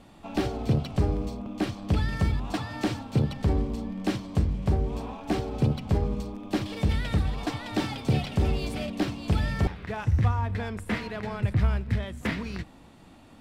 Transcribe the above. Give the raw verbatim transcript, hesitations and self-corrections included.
Got five M C that want a contest. We